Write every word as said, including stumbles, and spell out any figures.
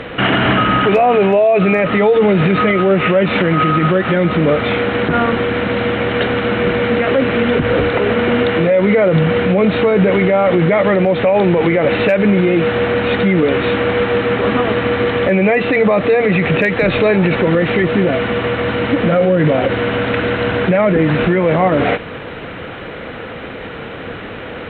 With all the laws and that, the older ones just ain't worth registering because they break down too much. Oh. You got like Yeah, we got a one sled that we got. We've got rid of most all of them, but we got a seventy-eight ski whiz. And the nice thing about them is you can take that sled and just go right straight through that. Not worry about it. Nowadays, it's really hard.